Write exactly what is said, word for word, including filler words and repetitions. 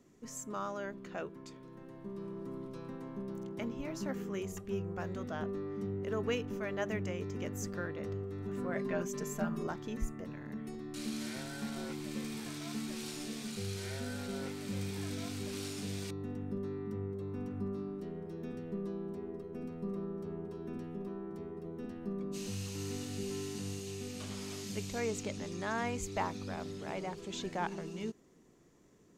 smaller coat. And here's her fleece being bundled up. It'll wait for another day to get skirted before it goes to some lucky spinner. Victoria's getting a nice back rub right after she got her new